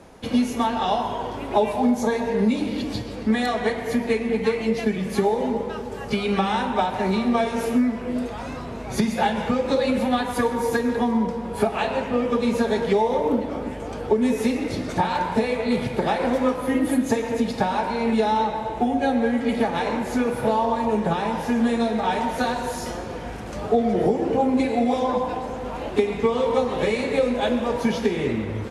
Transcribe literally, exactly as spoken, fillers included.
Diesmal auch auf unsere nicht mehr wegzudenkende Institution, die Mahnwache, hinweisen. Sie ist ein Bürgerinformationszentrum für alle Bürger dieser Region und es sind tagtäglich dreihundertfünfundsechzig Tage im Jahr unermüdliche Einzelfrauen und Einzelmänner im Einsatz, um rund um die Uhr den Bürgern Rede und Antwort zu stehen.